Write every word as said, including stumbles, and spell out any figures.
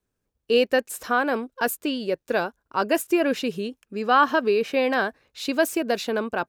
एतत् स्थानम् अस्ति यत्र अगस्त्यऋषिः विवाहवेषेण शिवस्य दर्शनं प्राप्तवान्।